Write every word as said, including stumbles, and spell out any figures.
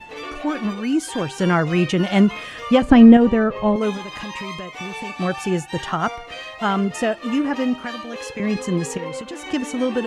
important resource in our region. And yes, I know they're all over the country, but we think MORPSI is the top. Um, so you have incredible experience in this area. So just give us a little bit